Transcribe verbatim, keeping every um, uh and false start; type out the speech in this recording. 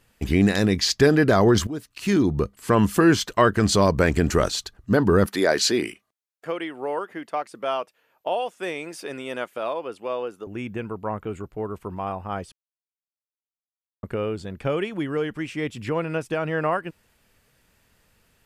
And extended hours with Cube from First Arkansas Bank and Trust. Member F D I C. Cody Rourke, who talks about all things in the N F L, as well as the lead Denver Broncos reporter for Mile High Broncos. And Cody, we really appreciate you joining us down here in Arkansas.